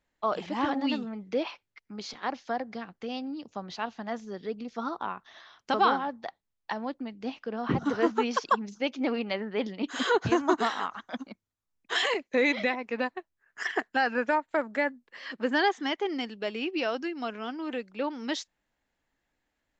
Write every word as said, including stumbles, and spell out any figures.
اه يا الفكرة ان انا لهوي. من الضحك مش عارفة ارجع تاني، فمش عارفة انزل رجلي فهقع. طبعا. فبقعد اموت من الضحك، اللي هو حد بس يش- يمسكني وينزلني يا اما هقع. ايه الضحك ده؟ لا ده تحفة بجد. بس انا سمعت ان الباليه بيقعدوا يمرنوا رجلهم، مش